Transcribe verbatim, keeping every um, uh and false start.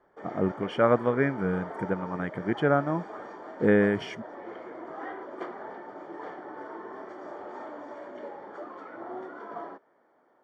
על כל שאר הדברים ונתקדם למנה העיקרית שלנו. ש...